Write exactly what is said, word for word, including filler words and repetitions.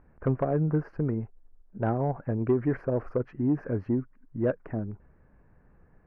Confide this to me now, and give yourself such ease as you yet can.